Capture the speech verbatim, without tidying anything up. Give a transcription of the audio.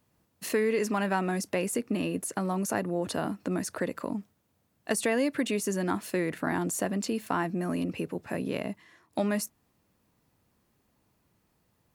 Food is one of our most basic needs, alongside water, the most critical. Australia produces enough food for around seventy-five million people per year, almost